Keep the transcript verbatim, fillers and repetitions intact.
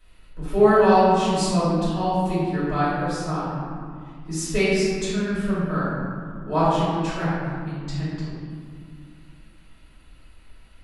Before it all, she saw the tall figure by her side. His face turned from her, watching the track intently.